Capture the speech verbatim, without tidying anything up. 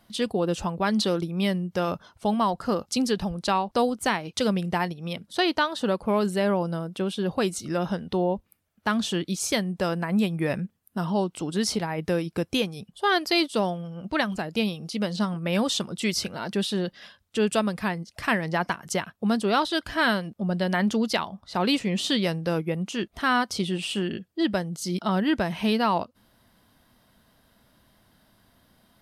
之国的闯关者里面的风帽客、金子统昭都在这个名单里面，所以当时的 Crow Zero 呢就是汇集了很多当时一线的男演员，然后组织起来的一个电影。虽然这种不良仔电影基本上没有什么剧情啦，就是就是专门看看人家打架，我们主要是看我们的男主角小栗旬饰演的元志，他其实是日本籍呃日本黑道